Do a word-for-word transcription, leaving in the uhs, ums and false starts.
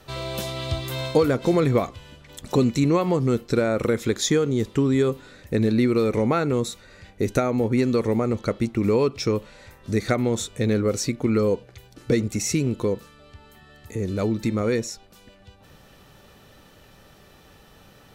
Hola, ¿cómo les va? Continuamos nuestra reflexión y estudio en el libro de Romanos. Estábamos viendo Romanos capítulo ocho, dejamos en el versículo veinticinco en la última vez.